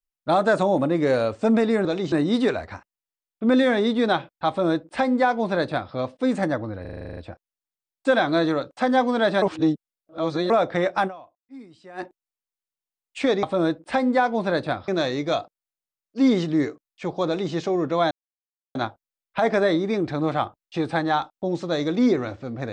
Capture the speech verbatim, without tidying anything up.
然后再从我们这个分配利润的例行的依据来看，分配利润依据呢，它分为参加公司债券和非参加公司债券。这两个就是参加公司债券的，呃，所以说可以按照预先确定分为参加公司债券的一个利率去获得利息收入之外呢，还可在一定程度上去参加公司的一个利润分配的